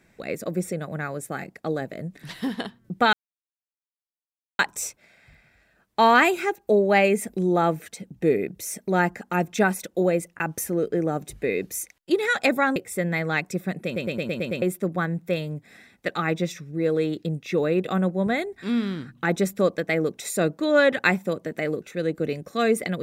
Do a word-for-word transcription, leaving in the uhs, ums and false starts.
ways. Obviously not when I was like eleven. but, but I have always loved boobs. Like I've just always absolutely loved boobs. You know how everyone likes and they like different things. Thing, thing, thing, thing. Is the one thing that I just really enjoyed on a woman. Mm. I just thought that they looked so good. I thought that they looked really good in clothes, and it